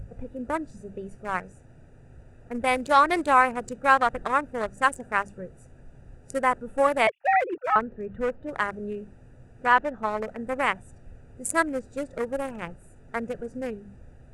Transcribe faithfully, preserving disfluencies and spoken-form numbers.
for picking bunches of these flowers. And then John and Dara had to grab up an armful of sassafras roots, so that before they had gone through Torquedale Avenue, Rabbit Hollow, and the rest, the sun was just over their heads, and it was noon.